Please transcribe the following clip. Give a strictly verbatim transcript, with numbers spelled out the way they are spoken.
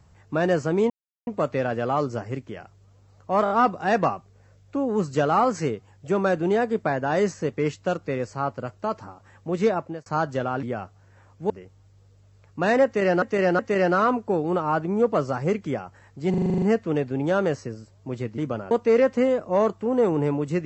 मैंने जमीन पर तेरा जलाल जाहिर किया, और अब ऐ बाप, तू उस जलाल से जो मैं दुनिया की पैदाइश से पेशतर तेरे साथ रखता था, मुझे अपने साथ जला लिया, वो दे। मैंने तेरे ना, तेरे ना, तेरे नाम को उन आदमियों पर जाहिर किया जिन्हें तूने दुनिया में से मुझे दी बना। वो तेरे थे और तूने उन्हें मुझे